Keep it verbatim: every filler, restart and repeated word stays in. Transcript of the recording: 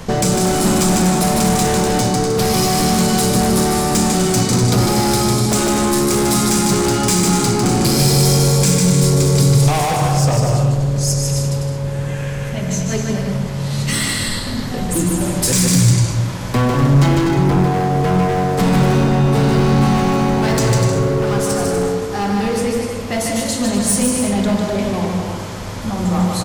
When I sing and I don't play along, non-drops.